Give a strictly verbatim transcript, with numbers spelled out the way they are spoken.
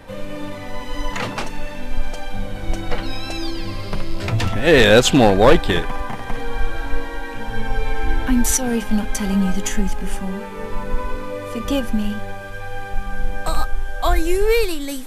Hey, that's more like it. I'm sorry for not telling you the truth before. Forgive me. Uh, are you really leaving?